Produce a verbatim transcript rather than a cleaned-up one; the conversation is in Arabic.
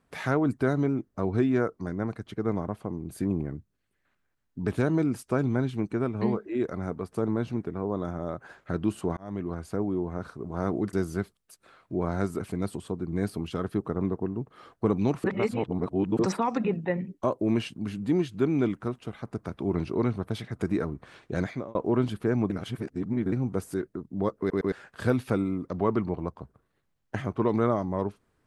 تحاول تعمل، او هي مع انها ما كانتش كده، نعرفها من سنين يعني، بتعمل ستايل مانجمنت كده، اللي هو مم. ايه، انا هبقى ستايل مانجمنت اللي هو انا ه- هدوس وهعمل وهسوي وهخ... وهقول زي الزفت، وههزق في الناس قصاد الناس ومش عارف ايه والكلام ده كله. كنا بنرفض بس ده صعب. ده صعب جدا. اه، ومش مش دي مش ضمن الكالتشر حتى بتاعت اورنج. اورنج ما فيهاش الحته دي قوي. يعني احنا اه اورنج فيها مدير عشان يبني ليهم، بس و- و- خلف الابواب المغلقه. احنا طول عمرنا عم معروف